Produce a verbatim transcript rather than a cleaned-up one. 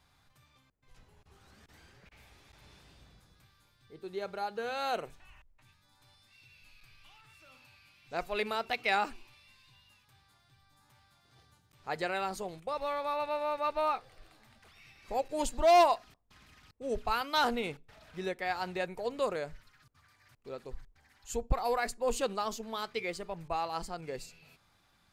Itu dia, brother. Level lima attack ya. Hajarnya langsung. Bawa, bawa, bawa, bawa, bawa. Fokus, bro. Uh, panah nih. Gila, kayak Andean Condor ya. Gila tuh. Super Aura Explosion langsung mati guys ya, pembalasan guys.